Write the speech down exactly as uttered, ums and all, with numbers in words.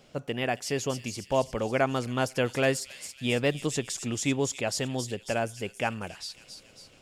a tener acceso anticipado a programas, masterclass y eventos exclusivos que hacemos detrás de cámaras.